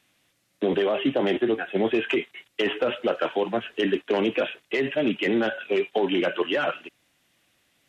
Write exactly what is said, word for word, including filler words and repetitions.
donde básicamente lo que hacemos es que estas plataformas electrónicas entran y tienen una eh, obligatoriedad